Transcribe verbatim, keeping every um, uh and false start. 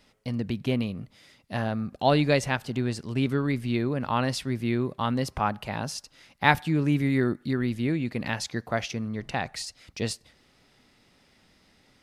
in the beginning. Um, all you guys have to do is leave a review, an honest review on this podcast. After you leave your, your review, you can ask your question in your text. Just